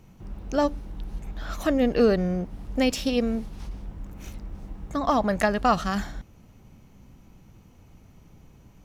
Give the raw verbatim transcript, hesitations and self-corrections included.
แล้วคนอื่นๆในทีมต้องออกเหมือนกันหรือเปล่าคะ